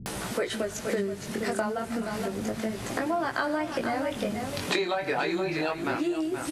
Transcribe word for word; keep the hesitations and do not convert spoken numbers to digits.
Which was because I love him. And well, I, I like it now. I like it now. Do you like it? Are you eating up now? Yes.